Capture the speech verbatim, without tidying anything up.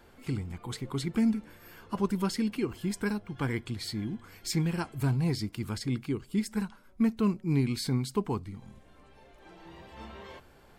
χίλια εννιακόσια είκοσι πέντε, από τη Βασιλική Ορχήστρα του Παρεκκλησίου, σήμερα Δανέζικη Βασιλική Ορχήστρα, με τον Νίλσεν στο πόντιο.